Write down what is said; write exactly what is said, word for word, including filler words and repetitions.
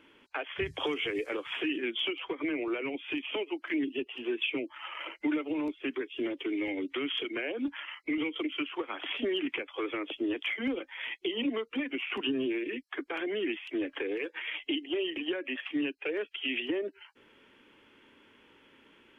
à ces projets. Alors c'est ce soir même, on l'a lancé sans aucune médiatisation. Nous l'avons lancé voici maintenant deux semaines. Nous en sommes ce soir à six mille quatre-vingts signatures. Et il me plaît de souligner que parmi les signataires, eh bien, il y a des signataires qui viennent